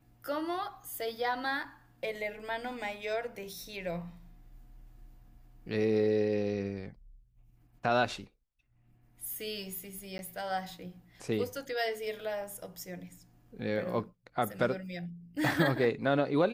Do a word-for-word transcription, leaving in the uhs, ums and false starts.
¿Cómo se llama el hermano mayor de Hiro? Eh, Tadashi. Sí, sí, sí, es Tadashi. Sí. Justo te iba a decir las opciones, Eh, pero o- ah, se me per- durmió. Ok, no, no, igual